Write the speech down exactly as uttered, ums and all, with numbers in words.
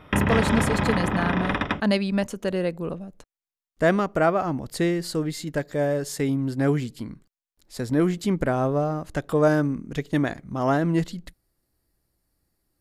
Společnost ještě neznáme a nevíme, co tedy regulovat. Téma práva a moci souvisí také s jejím zneužitím. Se zneužitím práva v takovém, řekněme, malém měřítku